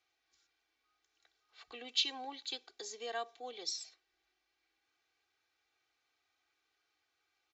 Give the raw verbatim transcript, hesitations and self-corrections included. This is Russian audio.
включи мультик зверополис